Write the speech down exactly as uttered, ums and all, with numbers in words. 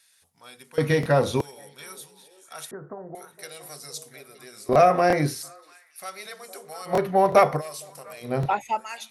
Mas depois quem casou mesmo, acho que eles estão querendo fazer as comidas deles lá, mas família é muito bom, é muito bom estar próximo também, né? Passar mais